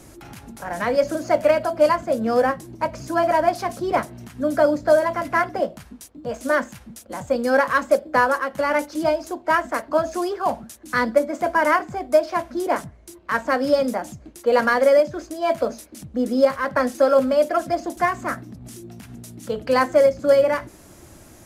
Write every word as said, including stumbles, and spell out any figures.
Para nadie es un secreto que la señora, ex suegra de Shakira, nunca gustó de la cantante. Es más, la señora aceptaba a Clara Chía en su casa con su hijo antes de separarse de Shakira, a sabiendas que la madre de sus nietos vivía a tan solo metros de su casa. ¿Qué clase de suegra